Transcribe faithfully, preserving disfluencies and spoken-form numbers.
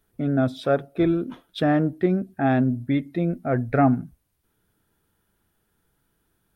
in a circle chanting and beating a drum.